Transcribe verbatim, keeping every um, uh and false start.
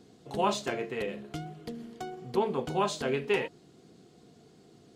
壊してあげてどんどん壊してあげて